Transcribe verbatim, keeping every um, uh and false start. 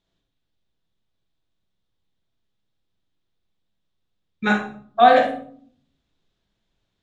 Mas, olha,